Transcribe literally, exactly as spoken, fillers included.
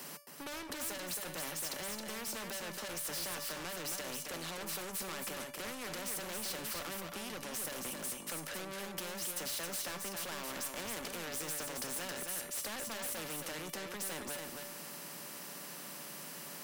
Mom deserves the best, and there's no better place to shop for Mother's Day than Whole Foods Market. They're your destination for unbeatable savings, from premium gifts to show-stopping flowers and irresistible desserts. Start by saving thirty-three percent with